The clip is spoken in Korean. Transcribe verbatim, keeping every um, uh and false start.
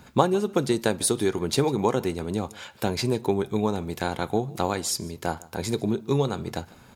사십육 번째 이타 에피소드 여러분 제목이 뭐라 되어 있냐면요. 당신의 꿈을 응원합니다 라고 나와 있습니다. 당신의 꿈을 응원합니다.